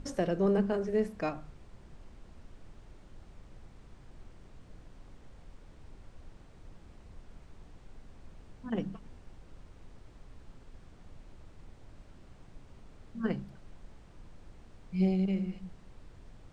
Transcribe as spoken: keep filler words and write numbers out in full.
したらどんな感じですか？はい。はい。えー